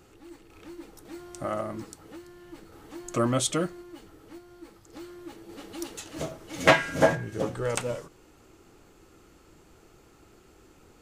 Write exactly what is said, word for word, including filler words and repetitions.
um, thermistor. Let me go grab that.